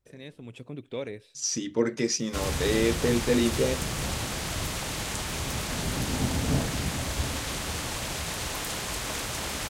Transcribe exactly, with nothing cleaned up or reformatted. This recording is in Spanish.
hacen eso, muchos conductores. Sí, porque si no te, te, te limpian.